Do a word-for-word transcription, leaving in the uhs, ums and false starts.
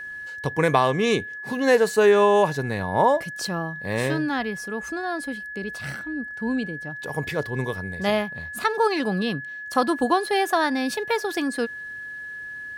덕분에 마음이 훈훈해졌어요 하셨네요. 그렇죠. 네. 추운 날일수록 훈훈한 소식들이 참 도움이 되죠. 조금 피가 도는 것 같네요. 네. 네. 삼공일공님 저도 보건소에서 하는 심폐소생술